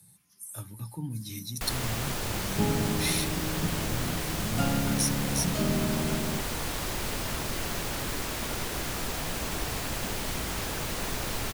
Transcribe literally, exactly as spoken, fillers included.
avuga ko mu gihe gito batangiye gushima muri serivisi